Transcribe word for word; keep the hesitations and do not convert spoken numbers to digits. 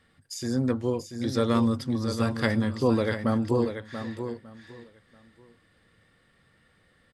Sizin de bu Sizin güzel de bu anlatımınızdan güzel kaynaklı olarak ben bu